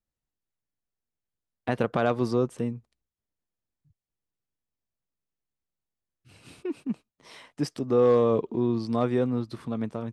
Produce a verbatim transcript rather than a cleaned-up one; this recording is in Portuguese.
Atrapalhava os outros ainda. Tu estudou os nove anos do fundamental?